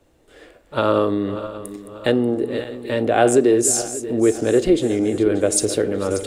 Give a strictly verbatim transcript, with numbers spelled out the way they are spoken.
Um, and, and as it is with meditation, you need to invest a certain amount of